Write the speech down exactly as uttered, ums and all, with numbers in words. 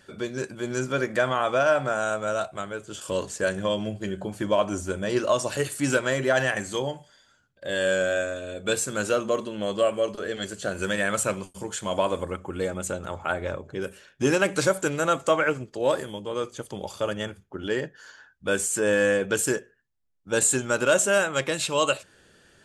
بالن- بالنسبة للجامعة بقى ما, ما لا ما عملتش خالص يعني. هو ممكن يكون في بعض الزمايل، اه صحيح في زمايل يعني اعزهم، آه بس ما زال برضو الموضوع برضو ايه، ما يزيدش عن زمان يعني. مثلا ما بنخرجش مع بعض بره الكليه مثلا او حاجه او كده، لان انا اكتشفت ان انا بطبعي انطوائي. الموضوع ده اكتشفته مؤخرا يعني في الكليه. بس آه بس بس المدرسه ما كانش واضح